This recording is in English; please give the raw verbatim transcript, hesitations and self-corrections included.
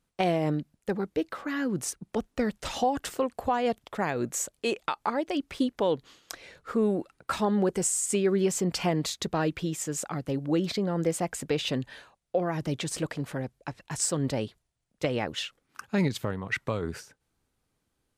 Um, there were big crowds, but they're thoughtful, quiet crowds. Are they people who come with a serious intent to buy pieces? Are they waiting on this exhibition, or are they just looking for a, a, a Sunday day out? I think it's very much both.